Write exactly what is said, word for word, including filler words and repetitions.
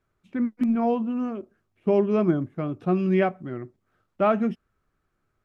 sistemin ne olduğunu sorgulamıyorum şu anda. Tanımını yapmıyorum. Daha çok